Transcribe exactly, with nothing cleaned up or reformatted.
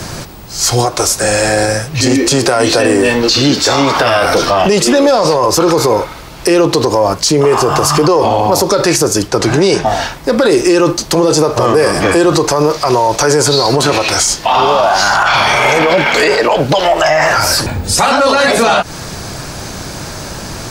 すごかったですね。ジーターいたり、ジーターとかでいちねんめはそのそれこそ A ロットとかはチームメイトだったんですけど、まあ、そこからテキサス行った時にやっぱり A ロット友達だったんで A ロットとあの対戦するのは面白かったです。ああ A ロットもね。サンドナイツは